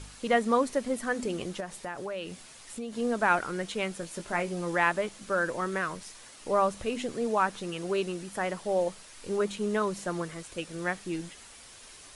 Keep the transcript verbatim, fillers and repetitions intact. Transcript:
He does most of his hunting in just that way, sneaking about on the chance of surprising a rabbit, bird, or mouse, or else patiently watching and waiting beside a hole in which he knows someone has taken refuge.